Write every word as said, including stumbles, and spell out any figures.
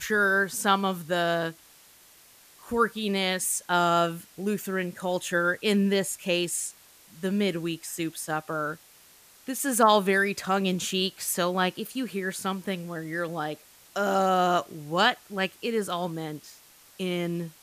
capture some of the quirkiness of Lutheran culture, in this case, the midweek soup supper. This is all very tongue-in-cheek, so, like, if you hear something where you're like, uh, what? Like, it is all meant in